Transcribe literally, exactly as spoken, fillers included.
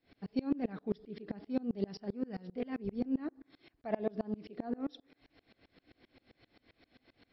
de la justificación de las ayudas de la vivienda para los damnificados